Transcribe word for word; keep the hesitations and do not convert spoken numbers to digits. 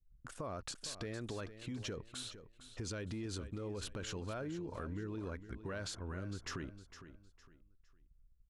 thoughts stand like cue jokes. His ideas of no especial value are merely like the grass around the tree.